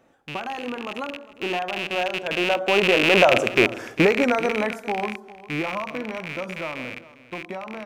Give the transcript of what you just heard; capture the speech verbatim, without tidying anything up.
बड़ा एलिमेंट मतलब eleven, twelve, thirteen आप कोई भी एलिमेंट डाल सकते हो। लेकिन अगर लेट्स सपोज यहाँ पे मैं दस डालना है तो क्या मैं